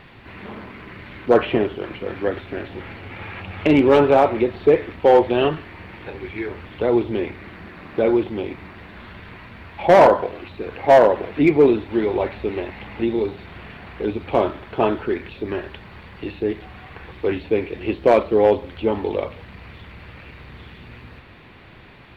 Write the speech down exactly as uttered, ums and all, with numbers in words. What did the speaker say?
Rex Chancellor, I'm sorry, Rex Chancellor. And he runs out and gets sick, falls down. That was you. That was me. That was me. Horrible, he said, horrible. Evil is real like cement. Evil is, there's a pun, concrete, cement. You see? That's what he's thinking. His thoughts are all jumbled up.